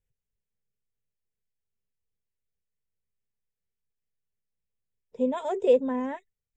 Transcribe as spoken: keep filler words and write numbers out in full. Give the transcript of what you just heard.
Thì nó ớn thiệt mà.